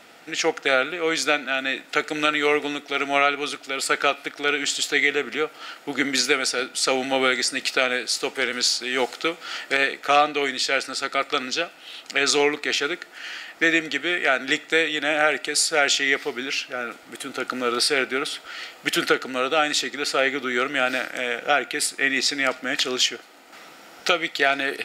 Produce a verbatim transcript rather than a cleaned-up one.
çok değerli. O yüzden yani takımların yorgunlukları, moral bozuklukları, sakatlıkları üst üste gelebiliyor. Bugün bizde mesela savunma bölgesinde iki tane stoperimiz yoktu ve Kaan da oyun içerisinde sakatlanınca e, zorluk yaşadık. Dediğim gibi yani ligde yine herkes her şeyi yapabilir. Yani bütün takımları da seyrediyoruz. Bütün takımlara da aynı şekilde saygı duyuyorum. Yani e, herkes en iyisini yapmaya çalışıyor. Tabii ki yani